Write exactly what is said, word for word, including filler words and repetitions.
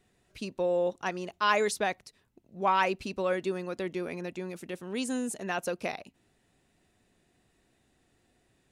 people. I mean, I respect why people are doing what they're doing, and they're doing it for different reasons, and that's okay.